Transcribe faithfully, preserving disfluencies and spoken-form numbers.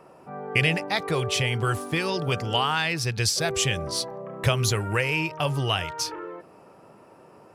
In an echo chamber filled with lies and deceptions comes a ray of light.